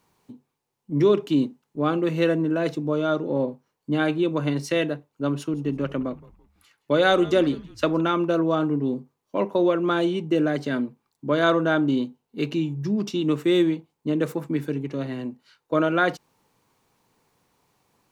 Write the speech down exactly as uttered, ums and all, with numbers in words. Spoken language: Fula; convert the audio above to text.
njoɗki wandu herani laaci boyaru o ñaagiimo hen seeɗa ngam sudde dota makko. Boyaru jali sabu namdal wandu ndu holko waɗma yidde laaci am. Boyaru namdi eki juuti no feewi ñande fof mi fergito hen kono laaci